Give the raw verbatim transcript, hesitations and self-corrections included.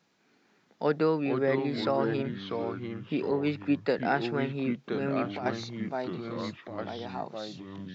Although we rarely saw him, he always greeted us when he when we passed by his by the house.